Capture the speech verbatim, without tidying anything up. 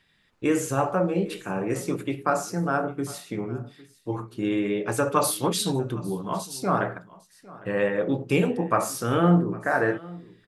Exatamente, cara. E assim, eu fiquei fascinado com esse filme, porque as atuações são muito boas. Nossa Senhora, cara. É, o tempo passando, cara,